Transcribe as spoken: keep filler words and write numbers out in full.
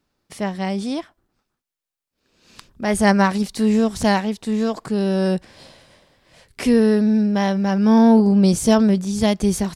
faire réagir. Bah, ça m'arrive toujours, ça arrive toujours que, que ma maman ou mes sœurs me disent « Ah, t'es sortie